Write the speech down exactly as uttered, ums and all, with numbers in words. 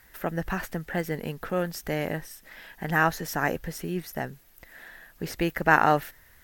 from the past and present in current status and how society perceives them. We speak about how